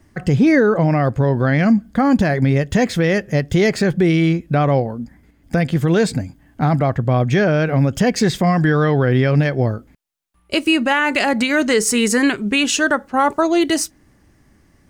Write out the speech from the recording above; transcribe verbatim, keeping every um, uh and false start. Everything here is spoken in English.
To hear on our program, contact me at texvet at t x f b dot org. Thank you for listening. I'm Doctor Bob Judd on the Texas Farm Bureau Radio Network. If you bag a deer this season, be sure to properly display